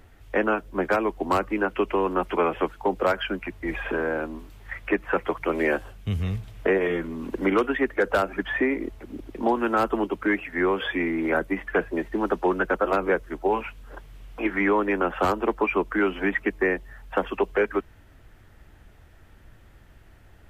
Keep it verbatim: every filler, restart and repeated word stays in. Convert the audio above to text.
ένα μεγάλο κομμάτι είναι αυτό των αυτοκαταστροφικών πράξεων και της, ε, και της αυτοκτονίας. Mm-hmm. Ε, μιλώντας για την κατάθλιψη, μόνο ένα άτομο το οποίο έχει βιώσει αντίστοιχα συναισθήματα μπορεί να καταλάβει ακριβώς τι βιώνει ένας άνθρωπος ο οποίος βρίσκεται σε αυτό το πέπλο